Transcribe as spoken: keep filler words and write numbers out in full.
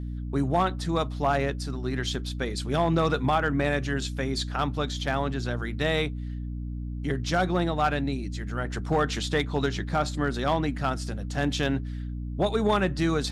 We want to apply it to the leadership space. We all know that modern managers face complex challenges every day. You're juggling a lot of needs. Your direct reports, your stakeholders, your customers, they all need constant attention. What we want to do is